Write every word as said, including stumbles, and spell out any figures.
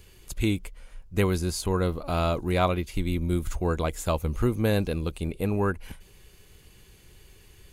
its peak, there was this sort of uh, reality T V move toward like self-improvement and looking inward.